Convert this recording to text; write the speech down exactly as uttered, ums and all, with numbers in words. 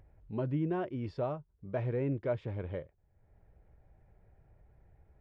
مدینہ عیسیٰ بحرین کا شہر ہے۔